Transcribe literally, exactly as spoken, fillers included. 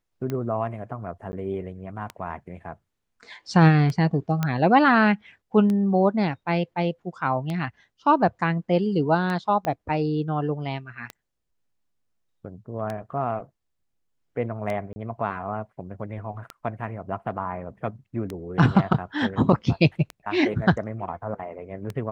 ฤดูร้อนเนี่ยก็ต้องแบบทะเลอะไรเงี้ยมากกว่าใช่ไหมครับใช่ใช่ถูกต้องค่ะแล้วเวลาคุณโบ๊ทเนี่ยไปไปภูเขาเนี่ยค่ะชอบแบบกางเต็นท์หรือว่าชอบแบบไปนอนโรงแรมอะค่ะส่วนตัวก็เป็นโรงแรมอย่างนี้มากกว่าเพราะว่าผมเป็นคนที่ค่อนค่อนข้างที่แบบรักสบายแบบชอบอยู่หรูอย่างเงี้ยครับคือ โอเค กางเต็นท์น่าจะไม่เหมาะเท่าไหร่อะไรเงี้ยรู้สึก